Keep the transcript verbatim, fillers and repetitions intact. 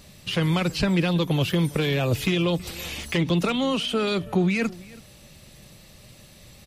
En marcha, mirando como siempre al cielo, que encontramos eh, cubierto